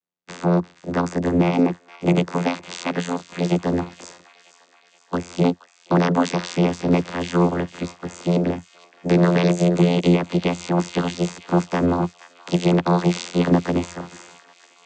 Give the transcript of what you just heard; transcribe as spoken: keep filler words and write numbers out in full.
font, dans ce domaine, des découvertes chaque jour plus étonnantes. Aussi, on a beau chercher à se mettre à jour le plus possible, de nouvelles idées et applications surgissent constamment qui viennent enrichir nos connaissances.